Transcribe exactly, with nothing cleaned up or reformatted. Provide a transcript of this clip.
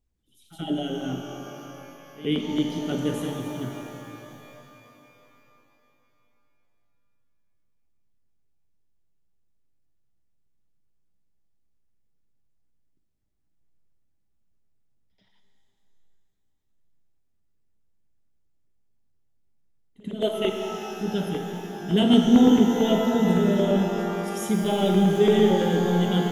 Ah là là. Et l'équipe adversaire en finale. Tout à fait, tout à fait. Là maintenant, il faut attendre euh, ce qui va arriver euh, dans les matchs.